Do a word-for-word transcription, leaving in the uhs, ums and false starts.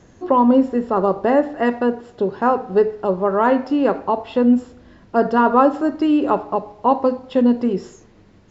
promises our best efforts to help with a variety of options, a diversity of op- opportunities.